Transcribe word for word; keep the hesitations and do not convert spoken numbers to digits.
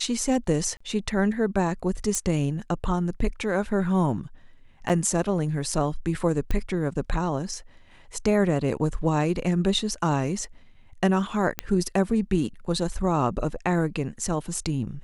She said this, she turned her back with disdain upon the picture of her home, and settling herself before the picture of the palace, stared at it with wide, ambitious eyes, and a heart whose every beat was a throb of arrogant self-esteem.